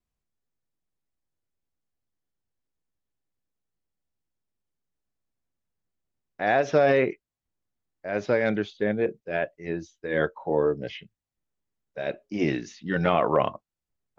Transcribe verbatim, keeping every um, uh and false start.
As I as I understand it, that is their core mission. That is, you're not wrong.